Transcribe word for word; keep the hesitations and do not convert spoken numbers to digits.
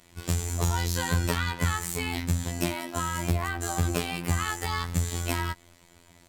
Больше на такси не поеду никогда. Я